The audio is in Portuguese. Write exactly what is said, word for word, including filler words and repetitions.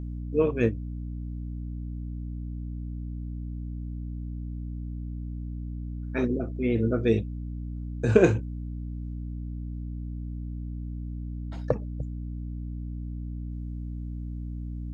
Vou ver. Ai, nada a ver, nada a ver.